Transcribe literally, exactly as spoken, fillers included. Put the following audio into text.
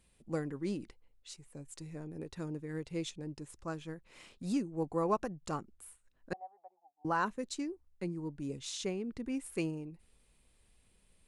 "Learn to read," she says to him in a tone of irritation and displeasure. "You will grow up a dunce, and everybody will laugh at you, and you will be ashamed to be seen."